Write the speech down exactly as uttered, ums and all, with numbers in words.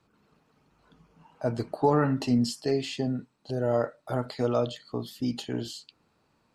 At the quarantine station there are archaeological features.